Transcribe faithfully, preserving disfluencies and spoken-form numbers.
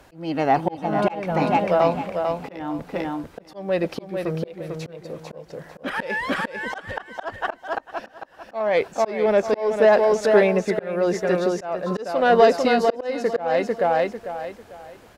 Me to that whole deck thing. Deck well, thing. well, okay, no, okay. No. That's one way to keep it from making it turn into a quilter. Okay. All right, so you want to close that screen if you're going to really stitch this out. And this one I like to use a laser guide.